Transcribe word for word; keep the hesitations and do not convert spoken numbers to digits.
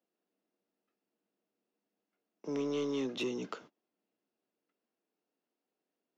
У меня нет денег.